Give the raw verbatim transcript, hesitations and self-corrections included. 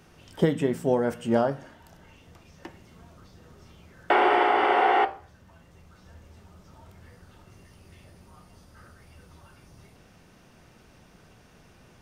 K J four F G I.